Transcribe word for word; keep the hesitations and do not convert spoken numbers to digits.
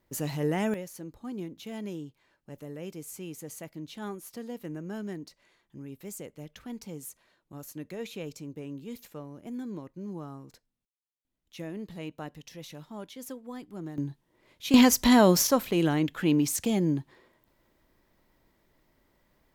It's a hilarious and poignant journey where the ladies seize a second chance to live in the moment and revisit their twenties whilst negotiating being youthful in the modern world. Joan, played by Patricia Hodge, is a white woman. She has pale, softly lined, creamy skin.